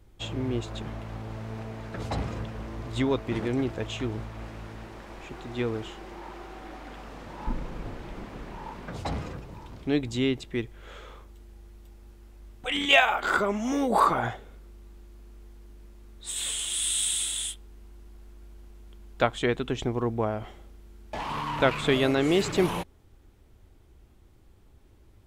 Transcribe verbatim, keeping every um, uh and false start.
месте. Идиот, переверни точилу. Что ты делаешь? Ну и где я теперь? Бляха-муха! Так, все, это точно вырубаю. Так, все, я на месте.